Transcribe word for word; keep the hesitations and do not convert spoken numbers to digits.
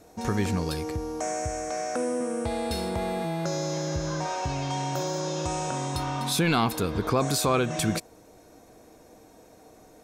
Provisional League. Soon after, the club decided to